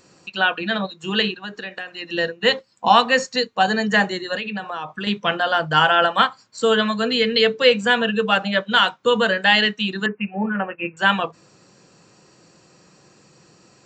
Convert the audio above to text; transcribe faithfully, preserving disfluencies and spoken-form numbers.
அப்படின்னா நமக்கு ஜூலை இருபத்தி ரெண்டாம் தேதியில இருந்து ஆகஸ்ட் பதினஞ்சாம் தேதி வரைக்கும் நம்ம அப்ளை பண்ணலாம் தாராளமா. சோ நமக்கு வந்து என்ன எப்போ எக்ஸாம் இருக்கு பாத்தீங்க அப்படின்னா அக்டோபர் ரெண்டாயிரத்தி இருபத்தி மூணு நமக்கு எக்ஸாம்